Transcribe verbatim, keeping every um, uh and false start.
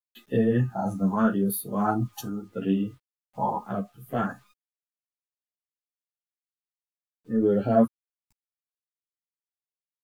A has the values one, two, three, four, up to five. We will have